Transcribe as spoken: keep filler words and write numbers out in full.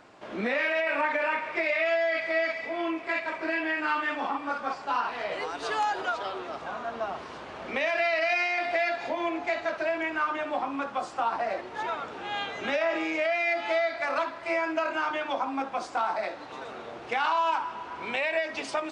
मेरे रग रग के एक एक खून के कतरे में नामे मोहम्मद बसता है। इंशाअल्लाह। मेरे एक एक खून के कतरे में नामे मोहम्मद बसता है। मेरी एक एक रग के अंदर नामे मोहम्मद बसता है। क्या मेरे जिस्म